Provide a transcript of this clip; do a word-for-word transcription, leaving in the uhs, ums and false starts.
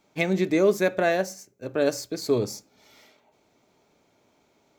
O reino de Deus é para essas, é para essas pessoas.